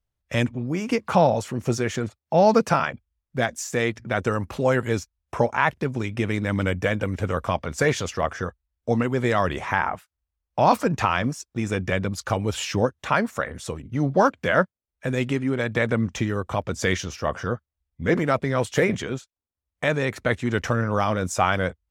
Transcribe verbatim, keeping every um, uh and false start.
And we get calls from physicians all the time that state that their employer is proactively giving them an addendum to their compensation structure, or maybe they already have. Oftentimes, these addendums come with short time frames. So you work there and they give you an addendum to your compensation structure. Maybe nothing else changes. And they expect you to turn it around and sign it